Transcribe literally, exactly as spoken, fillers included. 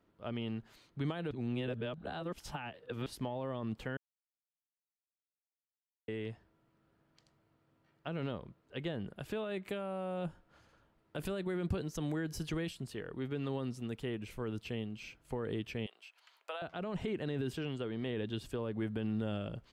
I mean, vi might have unget a bit rather smaller on turn. I don't know. Again, I feel like uh, I feel like we've been put in some weird situations here. We've been the ones in the cage for the change, for a change. But I, I don't hate any of the decisions that we made. I just feel like we've been uh,